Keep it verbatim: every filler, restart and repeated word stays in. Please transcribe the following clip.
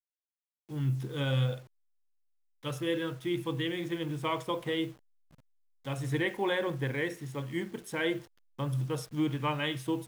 Und äh, das wäre natürlich von dem her gesehen, wenn du sagst, okay, das ist regulär und der Rest ist dann Überzeit, dann das würde dann eigentlich so